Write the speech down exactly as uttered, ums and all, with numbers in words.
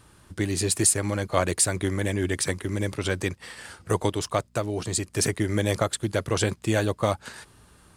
tyypillisesti semmoinen kahdeksankymmentä yhdeksänkymmentä prosentin rokotuskattavuus, niin sitten se kymmenen kaksikymmentä prosenttia, joka